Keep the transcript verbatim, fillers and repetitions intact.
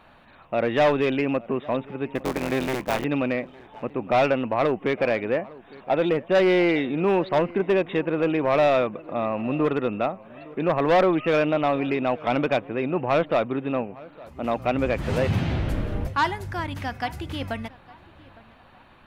ರಜಾವಧಿಯಲ್ಲಿ ಮತ್ತು ಸಾಂಸ್ಕೃತಿಕ ಚಟುವಟಿಕೆಗಳಲ್ಲಿ ಗಾಜಿನ ಮನೆ ಮತ್ತು ಗಾರ್ಡನ್ ಬಹಳ ಉಪಯೋಗಕಾರಿಯಾಗಿದೆ. ಅದರಲ್ಲಿ ಹೆಚ್ಚಾಗಿ ಇನ್ನೂ ಸಾಂಸ್ಕೃತಿಕ ಕ್ಷೇತ್ರದಲ್ಲಿ ಬಹಳ ಮುಂದುವರೆದ್ರಿಂದ ಇನ್ನೂ ಹಲವಾರು ವಿಷಯಗಳನ್ನು ನಾವು ಇಲ್ಲಿ ನಾವು ಕಾಣಬೇಕಾಗ್ತದೆ. ಇನ್ನೂ ಬಹಳಷ್ಟು ಅಭಿವೃದ್ಧಿ ನಾವು ನಾವು ಕಾಣಬೇಕಾಗ್ತದೆ. ಅಲಂಕಾರಿಕ ಕಟ್ಟಿಗೆ ಬಣ್ಣ